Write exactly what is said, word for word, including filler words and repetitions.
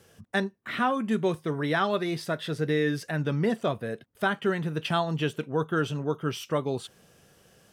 And how do both the reality, such as it is, and the myth of it factor into the challenges that workers and workers' struggles?